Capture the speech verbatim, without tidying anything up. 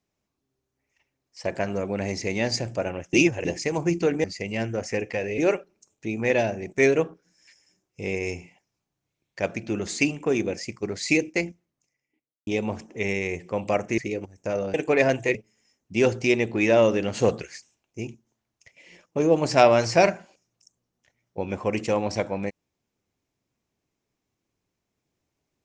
sacando algunas enseñanzas para nuestras hijas. Hemos visto el enseñando acerca de Primera de Pedro, eh, capítulo cinco y versículo siete, y hemos eh, compartido, y hemos estado el miércoles anterior, Dios tiene cuidado de nosotros, ¿sí? Hoy vamos a avanzar, o mejor dicho, vamos a comenzar.